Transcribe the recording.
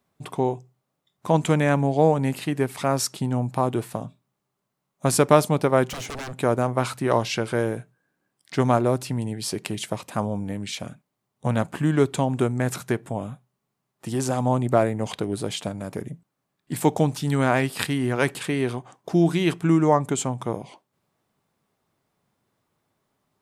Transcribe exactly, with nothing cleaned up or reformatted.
Quand on est amoureux, on écrit des phrases qui n'ont pas de fin. و سپس متوجه شدم که آدم وقتی عاشقه جملاتی می نویسه که هیچ وقت تمام نمیشن. On n'a plus le temps de mettre des points. دیگه زمانی برای نقطه گذاشتن نداریم. Il faut continuer à écrire, écrire, courir plus loin que son corps.